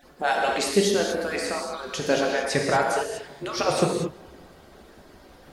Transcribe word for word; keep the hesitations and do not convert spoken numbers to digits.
logistyczne tutaj są, czy też agencje pracy. Dużo osób